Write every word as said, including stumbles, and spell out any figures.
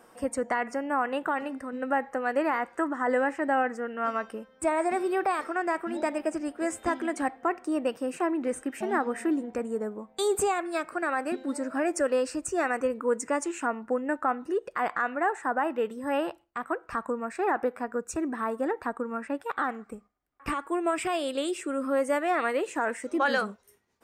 দেখেছো তার জন্য অনেক অনেক ধন্যবাদ তোমাদের এত ভালোবাসা দেওয়ার জন্য আমাকে। যারা যারা ভিডিওটা এখনো দেখোনি তাদের কাছে রিকোয়েস্ট থাকলো ঝটপট গিয়ে দেখে এসো, আমি ডেসক্রিপশনে অবশ্যই লিঙ্কটা দিয়ে দেবো। এই যে আমি এখন আমাদের পুজোর ঘরে চলে এসেছি, আমাদের গোছগাছ সম্পূর্ণ কমপ্লিট আর আমরাও সবাই রেডি হয়ে এখন ঠাকুরমশাইয়ের অপেক্ষা করছি। ভাই গেল ঠাকুরমশাইকে আনতে, ঠাকুরমশাই এলেই শুরু হয়ে যাবে আমাদের সরস্বতী পুজো।